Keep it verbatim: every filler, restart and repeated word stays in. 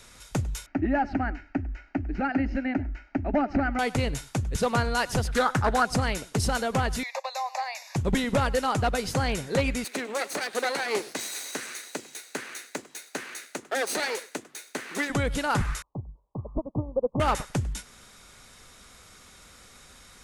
Yes, man. Is that listening? I want time right in. It's a man like Tusker. I want time. It's on the ride, you double on nine. I'll be riding on the bass lane. Ladies, do right time for the lane. Alright, we're working up. For the queen of the club.